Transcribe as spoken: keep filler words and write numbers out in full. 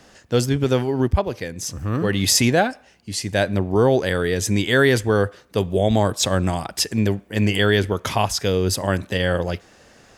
Those are the people that were Republicans. Mm-hmm. Where do you see that? You see that in the rural areas, in the areas where the Walmarts are not, in the in the areas where Costco's aren't there. Like